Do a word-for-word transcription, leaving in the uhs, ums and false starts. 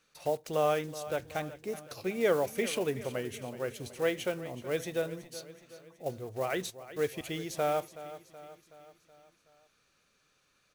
hotlines that can give clear official information on registration, on residence, on the rights refugees have.